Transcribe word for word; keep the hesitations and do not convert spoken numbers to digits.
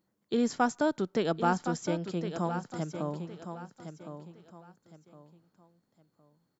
It is faster to take a bus to Sian Keng Tong Temple.